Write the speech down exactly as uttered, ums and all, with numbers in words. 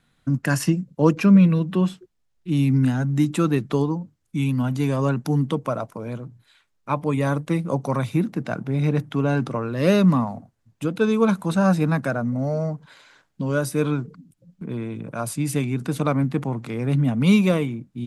casi ocho minutos y me has dicho de todo y no has llegado al punto para poder apoyarte o corregirte. Tal vez eres tú la del problema o yo te digo las cosas así en la cara. No, no voy a hacer eh, así, seguirte solamente porque eres mi amiga y, y